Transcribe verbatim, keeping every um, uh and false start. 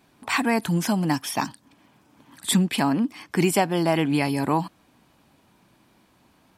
팔 회 동서문학상, 중편 그리자벨라를 위하여로